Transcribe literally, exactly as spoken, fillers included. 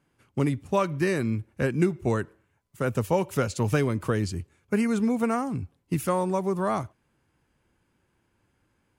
When he plugged in at Newport at the folk festival, they went crazy. But he was moving on. He fell in love with rock.